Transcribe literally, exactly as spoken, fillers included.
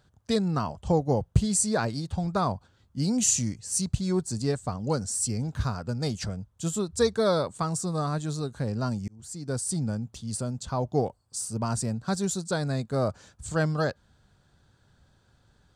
电脑透过 P C I E 通道允许 C P U 直接访问显卡的内存，就是这个方式呢，它就是可以让游戏的性能提升超过 百分之十， 它就是在那个 frame rate